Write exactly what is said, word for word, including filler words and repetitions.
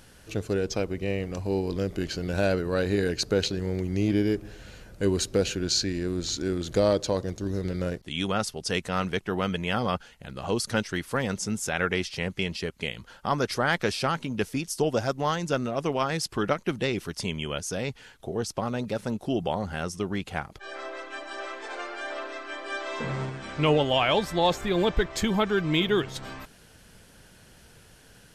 For that type of game, the whole Olympics, and to have it right here, especially when we needed it, it was special to see. It was it was God talking through him tonight. The U S will take on Victor Wembanyama and the host country France in Saturday's championship game. On the track, a shocking defeat stole the headlines on an otherwise productive day for Team U S A. Correspondent Gethin Coolbaugh has the recap. Noah Lyles lost the Olympic two hundred meters.